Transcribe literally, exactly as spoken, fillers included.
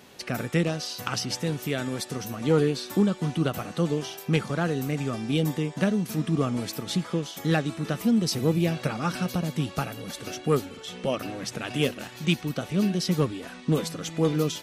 Carreteras, asistencia a nuestros mayores, una cultura para todos, mejorar el medio ambiente, dar un futuro a nuestros hijos. La Diputación de Segovia trabaja para ti, para nuestros pueblos, por nuestra tierra. Diputación de Segovia, nuestros pueblos.